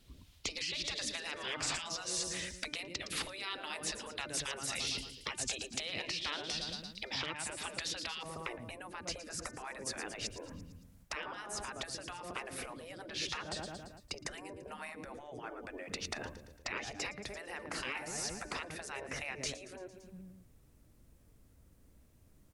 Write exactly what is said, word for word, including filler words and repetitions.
Die Geschichte des Wilhelm-Marx-Hauses beginnt im Frühjahr neunzehnhundertzwanzig, als die Idee entstand, im Herzen von Düsseldorf ein innovatives Gebäude zu errichten. Damals war Düsseldorf eine florierende Stadt, die dringend neue Büroräume benötigte. Der Architekt Wilhelm Kreis, bekannt für seinen kreativen